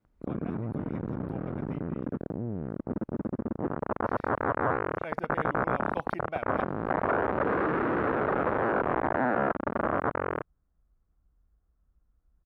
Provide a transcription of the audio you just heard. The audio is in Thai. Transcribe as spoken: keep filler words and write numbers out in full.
ก่อนหน้านี้ก็เรียนตัวปกติดีใครจะไปรู้เราเขาคิดแบบนั้น